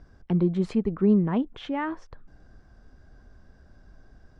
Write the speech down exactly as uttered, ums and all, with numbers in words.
"And did you see the Green Knight?" she asked.